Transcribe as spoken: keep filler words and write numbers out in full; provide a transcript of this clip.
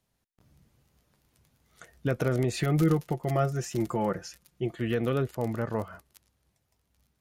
La transmisión duró poco más de cinco horas, incluyendo la alfombra roja.